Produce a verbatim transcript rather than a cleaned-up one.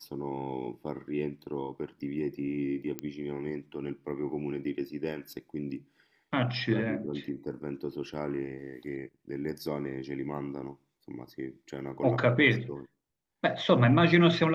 possono far rientro per divieti di avvicinamento nel proprio comune di residenza e quindi vari Accidenti. pronti intervento sociali che delle zone ce li mandano. Insomma, sì, c'è una Ho capito. collaborazione. Beh, insomma, immagino sia un